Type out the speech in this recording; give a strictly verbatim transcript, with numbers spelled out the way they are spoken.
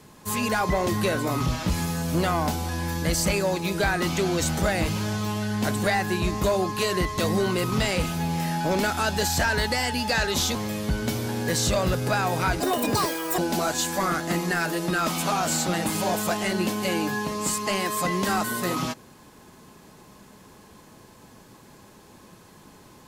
Feet I won't give them. No, they say all you gotta do is pray. I'd rather you go get it to whom it may. On the other side of that, he gotta shoot. It's all about how you too much front and not enough hustling. Fall for anything, stand for nothing.